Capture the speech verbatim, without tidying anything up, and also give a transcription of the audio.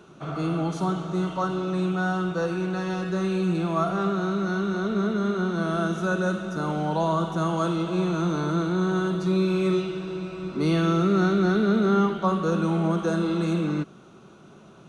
مصدقا لما بين يديه وأنزل التوراة والإنجيل من قبل هدى للناس